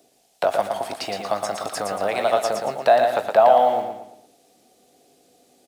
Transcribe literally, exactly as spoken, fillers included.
Davon profitieren Konzentration und Regeneration und deine Verdauung